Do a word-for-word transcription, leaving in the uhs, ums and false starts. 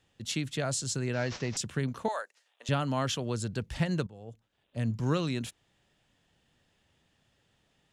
the Chief Justice of the United States Supreme Court. John Marshall was a dependable and brilliant